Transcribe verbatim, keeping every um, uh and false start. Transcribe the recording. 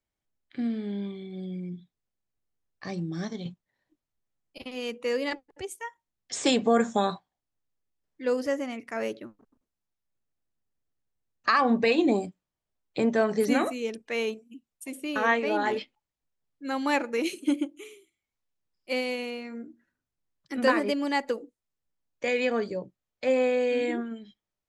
Mm, Ay, madre. Eh, ¿te doy una pista? Sí, porfa. Lo usas en el cabello. Ah, un peine. Entonces, Sí, ¿no? sí, el peine. Sí, sí, el Ay, peine. vale. No muerde. Eh, entonces Vale, dime una tú. te digo yo. Eh,